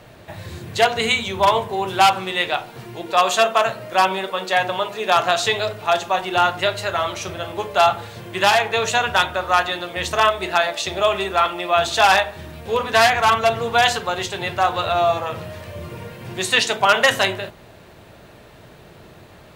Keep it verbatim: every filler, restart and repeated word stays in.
जल्द ही युवाओं को लाभ मिलेगा। उक्त अवसर पर ग्रामीण पंचायत मंत्री राधा सिंह, भाजपा जिला अध्यक्ष राम सुमिरन गुप्ता, विधायक देवसर डॉक्टर राजेंद्र मेश्राम, विधायक सिंगरौली रामनिवास शाह, पूर्व विधायक राम लल्लू बैस, वरिष्ठ नेता और विशिष्ट पांडे सहित